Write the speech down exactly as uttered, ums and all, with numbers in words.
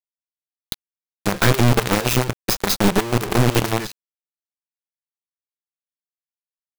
In einigen Bereichen ist das Niveau unregelmäßig